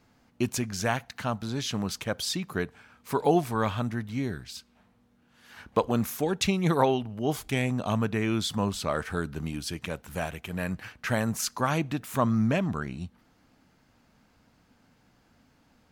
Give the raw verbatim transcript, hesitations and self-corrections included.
Its exact composition was kept secret for over a hundred years. But when fourteen-year-old Wolfgang Amadeus Mozart heard the music at the Vatican and transcribed it from memory,